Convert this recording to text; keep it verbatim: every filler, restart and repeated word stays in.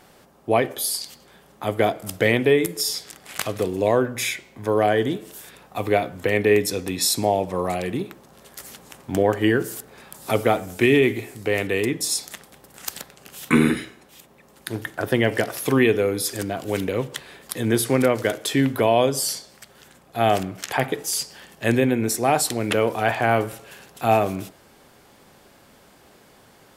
wipes. I've got Band-Aids of the large variety. I've got Band-Aids of the small variety. More here. I've got big Band-Aids. I think I've got three of those in that window. In this window, I've got two gauze um, packets. And then in this last window, I have um,